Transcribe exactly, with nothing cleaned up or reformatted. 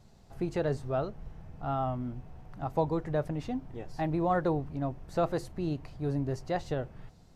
feature as well um, uh, for go to definition. Yes. And we wanted to, you know, surface speak using this gesture.